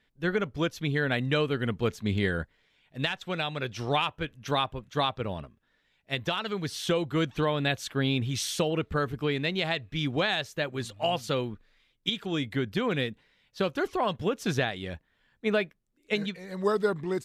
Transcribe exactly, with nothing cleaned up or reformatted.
they're going to blitz me here, and I know they're going to blitz me here. And that's when I'm going to drop it, drop it, drop it on him. And Donovan was so good throwing that screen. He sold it perfectly. And then you had B. West that was also equally good doing it. So if they're throwing blitzes at you, I mean, like, and you and, and where they're blitzing